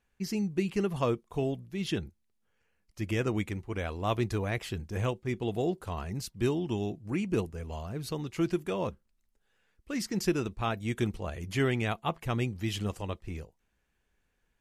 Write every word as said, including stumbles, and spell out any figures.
beacon of hope called Vision. Together we can put our love into action to help people of all kinds build or rebuild their lives on the truth of God. Please consider the part you can play during our upcoming Vision-a-thon appeal.